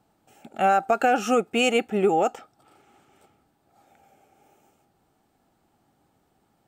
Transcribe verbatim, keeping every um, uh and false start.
покажу переплет.